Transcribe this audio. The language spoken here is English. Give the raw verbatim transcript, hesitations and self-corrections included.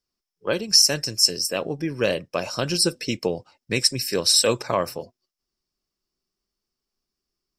Writing sentences that will be read by hundreds of people makes me feel so powerful.